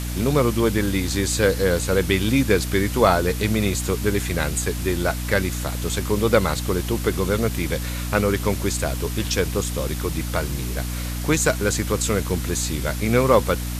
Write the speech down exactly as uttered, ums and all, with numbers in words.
Il numero due dell'ISIS eh, sarebbe il leader spirituale e ministro delle finanze della Califfato. Secondo Damasco le truppe governative hanno riconquistato il centro storico di Palmira. Questa è la situazione complessiva. In Europa